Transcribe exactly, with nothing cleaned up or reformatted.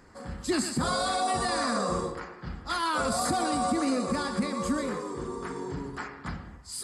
Just calm it down. Ah, oh, somebody give me a goddamn drink.